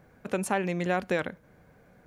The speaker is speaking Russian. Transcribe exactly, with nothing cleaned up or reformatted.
потенциальные миллиардеры.